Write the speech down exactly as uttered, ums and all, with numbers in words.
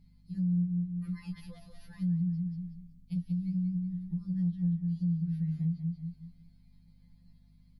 If you will let me friend.